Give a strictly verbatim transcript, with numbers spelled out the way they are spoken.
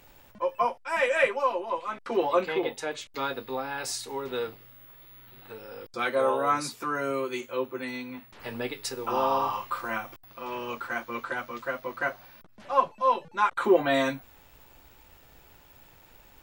Oh, oh, hey, hey, whoa, whoa, uncool, uncool. You can't get touched by the blast or the... the so I gotta run through the opening. And make it to the wall. Oh, crap. Oh, crap, oh, crap, oh, crap, oh, crap. Oh, oh, not cool, man.